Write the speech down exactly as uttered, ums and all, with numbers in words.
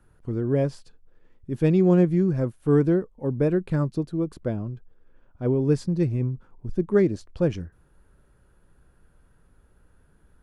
For the rest, if any one of you have further or better counsel to expound, I will listen to him with the greatest pleasure."